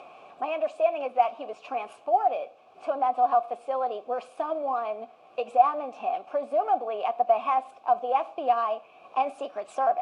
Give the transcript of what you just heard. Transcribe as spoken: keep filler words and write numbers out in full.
My understanding is that he was transported to a mental health facility where someone examined him, presumably at the behest of the F B I and Secret Service.